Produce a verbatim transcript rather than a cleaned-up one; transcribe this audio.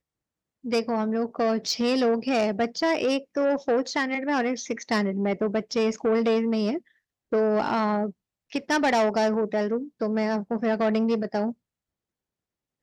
देखो हम लोग अ, छह लोग हैं। बच्चा एक तो फोर्थ स्टैंडर्ड में और एक सिक्स स्टैंडर्ड में, तो बच्चे स्कूल डेज में ही है। तो आ, कितना बड़ा होगा होटल रूम, तो मैं आपको फिर अकॉर्डिंगली बताऊं।